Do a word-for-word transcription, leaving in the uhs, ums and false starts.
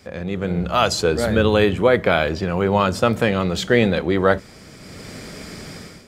And even us as right. middle-aged white guys, you know, we want something on the screen that we recognize.